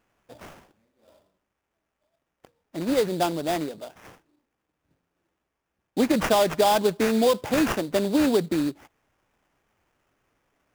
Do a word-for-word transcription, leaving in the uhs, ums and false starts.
And he isn't done with any of us. We could charge God with being more patient than we would be